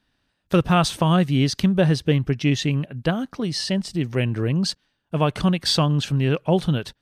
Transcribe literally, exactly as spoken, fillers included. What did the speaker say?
For the past five years, Kimber has been producing darkly sensitive renderings of iconic songs from the alternate